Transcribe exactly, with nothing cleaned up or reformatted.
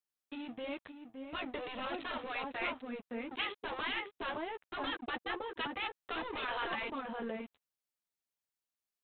ई देख बड्ड निराशा होइत अछि जे समयक संग हमर बचत कतेक कम बढ़ल अछि।